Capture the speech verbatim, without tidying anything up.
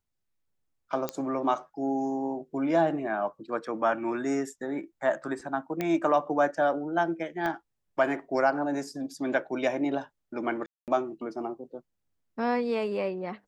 Kalau sebelum aku kuliah nih ya, aku coba-coba nulis. Jadi kayak tulisan aku nih, kalau aku baca ulang kayaknya banyak kekurangan aja semenjak kuliah inilah. Lumayan berkembang tulisan aku tuh. Oh iya, iya, iya.